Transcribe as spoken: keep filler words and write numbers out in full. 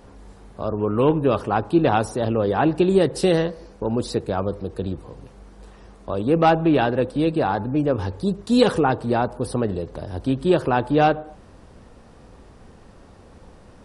और वो लोग जो अखलाकी लिहाज से अहल व अयाल के लिए अच्छे हैं वो मुझसे क़यामत में करीब होंगे। और ये बात भी याद रखिए कि आदमी जब हकीकी अखलाकियात को समझ लेता है, हकीकी अखलाकियात